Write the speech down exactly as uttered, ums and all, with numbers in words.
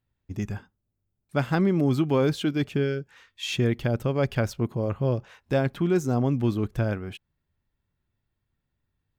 دیدن. و همین موضوع باعث شده که شرکت‌ها و کسب و کارها در طول زمان بزرگتر بشن.